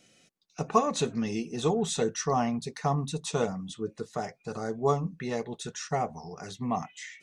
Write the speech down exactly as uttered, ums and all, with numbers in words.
A part of me is also trying to come to terms with the fact that I won't be able to travel as much.